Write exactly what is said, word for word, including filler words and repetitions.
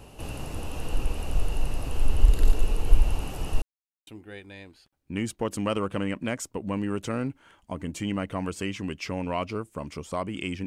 Some great names. News, sports, and weather are coming up next, but when we return, I'll continue my conversation with Choen Roger from Trosabi Asian